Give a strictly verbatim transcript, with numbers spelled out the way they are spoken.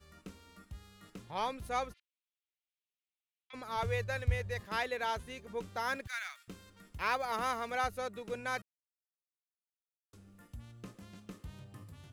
हम सब हम आवेदन मे देखायल राशिक भुगतान करब। आब अहाँ हमरा सँ दुगुना